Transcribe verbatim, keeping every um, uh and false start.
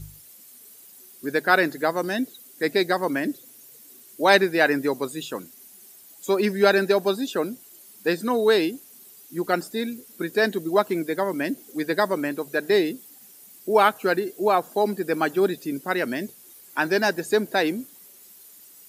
with the current government, K K government, while they are in the opposition. So if you are in the opposition, there is no way you can still pretend to be working the government with the government of the day who actually who have formed the majority in parliament, and then at the same time